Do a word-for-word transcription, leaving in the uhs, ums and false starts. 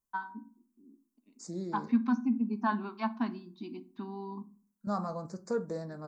ha Sì, più possibilità lui a Parigi che tu. no, ma con tutto il bene, ma